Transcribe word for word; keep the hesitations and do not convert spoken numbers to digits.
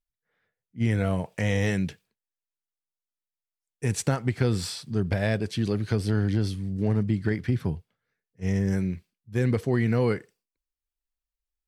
you know, and it's not because they're bad. It's usually because they're just want to be great people. And then before you know it,